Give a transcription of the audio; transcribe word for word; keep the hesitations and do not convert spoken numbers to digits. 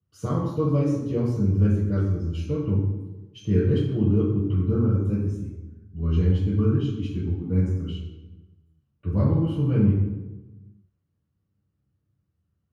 Псалм сто двадесет и осем две се казва: „Защото ще ядеш плода от труда на ръцете си, блажен ще бъдеш и ще благоденстваш.“ Това благословение